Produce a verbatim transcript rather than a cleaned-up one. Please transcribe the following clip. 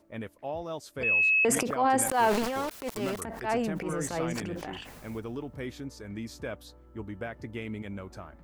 And if all else fails, se com essa avião feita cai em precisa sair do lugar. And with a little patience and these steps, you'll be back to gaming in no time.